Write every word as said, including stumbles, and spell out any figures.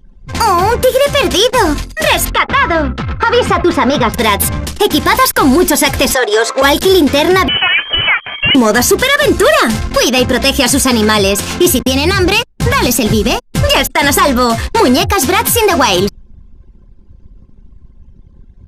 ¡Oh, un tigre perdido! ¡Rescatado! Avisa a tus amigas Bratz. Equipadas con muchos accesorios, walkie, linterna... ¡Modo superaventura! Cuida y protege a sus animales. Y si tienen hambre, dales el bibe. ¡Ya están a salvo! Muñecas Bratz in the Wild.